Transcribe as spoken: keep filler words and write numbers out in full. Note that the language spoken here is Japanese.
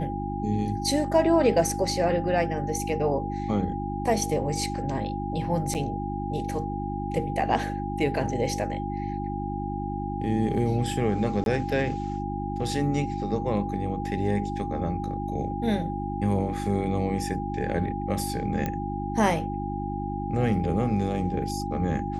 えー、中華料理が少しあるぐらいなんですけど、はい、大して美味しくない日本人にとってみたらっていう感じでしたね。えー、面白い。なんか大体都心に行くとどこの国も照り焼きとかなんかこう、うん、日本風のお店ってありますよね。はい。ないんだ。なんでないんですかね。